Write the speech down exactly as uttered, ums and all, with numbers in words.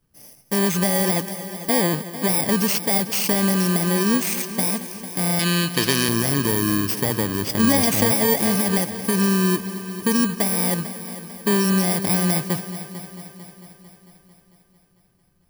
It was very like, oh, that just had so many memories, that, and the longer you said that, yeah, so I, I had like pretty, pretty bad feeling of M F